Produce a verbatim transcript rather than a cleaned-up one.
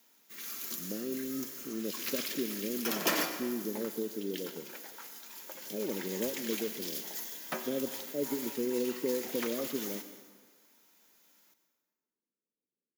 Nine interception random series and all sorts of weird things. I don't want to go with that, and they go somewhere. Now, the argument would say, well, let's go somewhere else and